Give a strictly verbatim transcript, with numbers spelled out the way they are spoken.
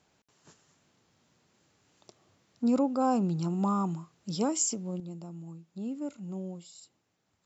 не ругай меня мама я сегодня домой не вернусь